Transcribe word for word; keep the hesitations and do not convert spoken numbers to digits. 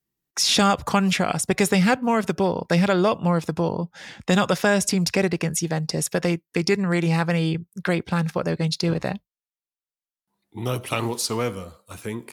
sharp contrast because they had more of the ball. They had a lot more of the ball. They're not the first team to get it against Juventus, but they they didn't really have any great plan for what they were going to do with it. No plan whatsoever, I think.